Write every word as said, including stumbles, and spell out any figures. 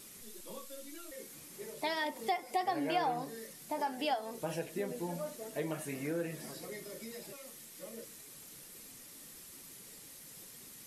Está, está, está cambiado, está cambiado. Pasa el tiempo, hay más seguidores.